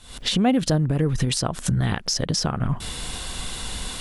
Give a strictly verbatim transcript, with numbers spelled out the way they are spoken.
She might have done better with herself than that, said Asano.